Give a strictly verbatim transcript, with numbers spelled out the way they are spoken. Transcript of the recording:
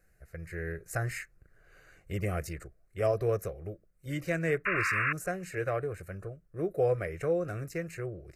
百分之三十。一定要记住，要多走路，一天内步行三十到六十分钟。如果每周能坚持五